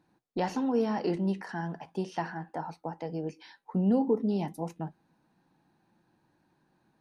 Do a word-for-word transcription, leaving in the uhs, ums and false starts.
Ялангуяа Эрник хаан, Атилла хаантай холбоотой гэвэл Хүннү гүрний язгууртнууд